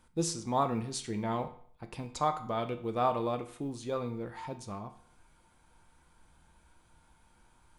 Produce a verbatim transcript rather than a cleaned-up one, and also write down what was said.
This is modern history now. I can't talk about it without a lot of fools yelling their heads off.